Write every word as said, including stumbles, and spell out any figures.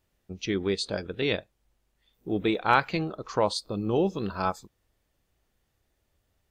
and due west over there. It will be arcing across the northern half